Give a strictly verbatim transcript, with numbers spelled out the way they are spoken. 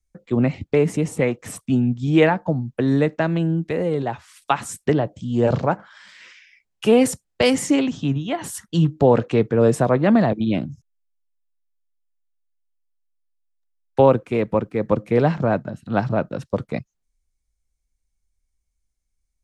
que una especie se extinguiera completamente de la faz de la Tierra, ¿qué especie elegirías y por qué? Pero desarróllamela bien. ¿Por qué? ¿Por qué? ¿Por qué las ratas? Las ratas, ¿por qué?